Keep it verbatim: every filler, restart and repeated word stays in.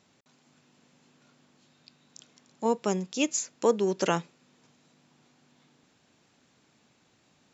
опен кидс под утро